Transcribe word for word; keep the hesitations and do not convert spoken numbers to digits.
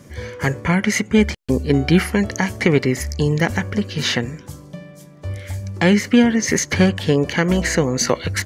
and participating in different activities in the application. S B R S is taking coming soon, so expect